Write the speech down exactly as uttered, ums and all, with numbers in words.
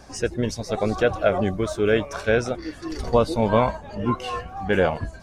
sept mille cent cinquante-quatre avenue Beau Soleil treize, trois cent vingt Bouc-Bel-Air